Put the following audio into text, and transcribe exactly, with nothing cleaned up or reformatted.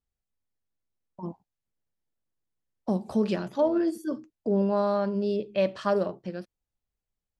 어, 어, 거기야. 서울숲공원이 애 바로 옆에가.